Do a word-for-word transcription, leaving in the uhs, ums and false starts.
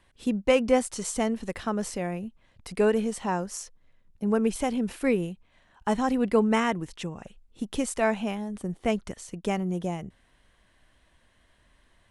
He begged us to send for the commissary, to go to his house, and when we set him free, I thought he would go mad with joy. He kissed our hands and thanked us again and again.